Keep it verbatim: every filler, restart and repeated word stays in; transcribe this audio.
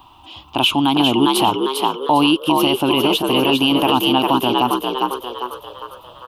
Tras un año de lucha, hoy, quince de febrero, se celebra el Día Internacional contra el Cáncer.